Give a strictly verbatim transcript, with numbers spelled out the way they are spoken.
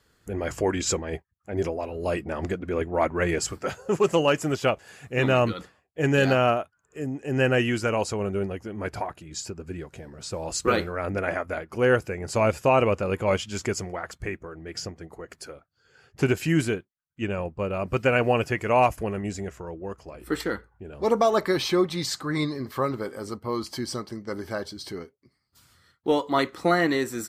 in my forties, so my I need a lot of light now. I'm getting to be like Rod Reyes with the with the lights in the shop, and oh um God. and then yeah. uh and and then I use that also when I'm doing like my talkies to the video camera. So I'll spin right. it around. Then I have that glare thing, and so I've thought about that. Like, oh, I should just get some wax paper and make something quick to to diffuse it. You know, but uh, but then I want to take it off when I'm using it for a work light. For sure. You know. What about like a Shoji screen in front of it as opposed to something that attaches to it? Well, my plan is is